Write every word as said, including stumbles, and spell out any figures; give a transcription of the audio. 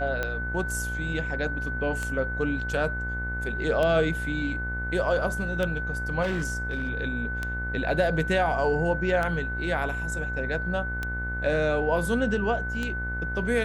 بوتس، في حاجات بتضاف لكل شات في الاي اي، في اي اي اصلا نقدر نكستمايز ال ال الاداء بتاعه او هو بيعمل ايه على حسب احتياجاتنا. آه واظن دلوقتي الطبيعي